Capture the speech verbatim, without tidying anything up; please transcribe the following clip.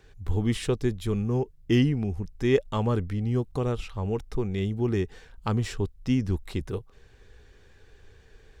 ভবিষ্যতের জন্য এই মুহূর্তে আমার বিনিয়োগ করার সামর্থ্য নেই বলে আমি সত্যিই দুঃখিত।